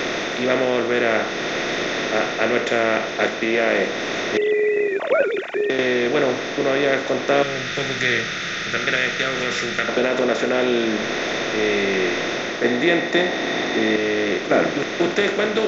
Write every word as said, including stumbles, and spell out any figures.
y vamos a volver a, a, a nuestras actividades. Eh, bueno, tú nos habías contado un poco que también habías quedado con su campeonato nacional eh, pendiente. Eh, claro. ¿Ustedes cuándo,